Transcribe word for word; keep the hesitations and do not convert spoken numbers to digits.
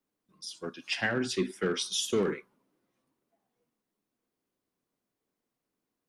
for the charity First Story.